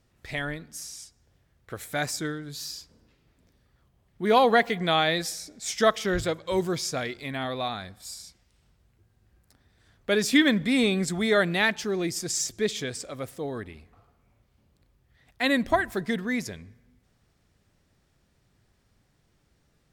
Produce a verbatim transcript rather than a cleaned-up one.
parents, professors. We all recognize structures of oversight in our lives. But as human beings, we are naturally suspicious of authority. And in part for good reason.